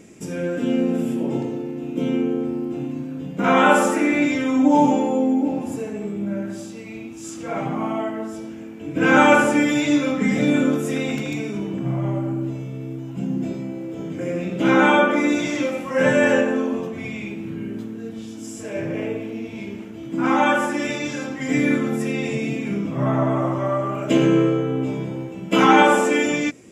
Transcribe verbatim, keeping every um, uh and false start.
I see you wounds and I see scars, and I see the beauty you are. May I be a friend who will be privileged to say, I see the beauty you are.